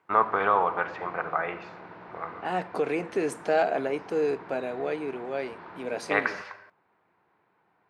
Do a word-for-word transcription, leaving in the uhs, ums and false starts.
No espero volver siempre al país. No, no. Ah, Corrientes está al ladito de Paraguay, Uruguay y Brasil. Ex.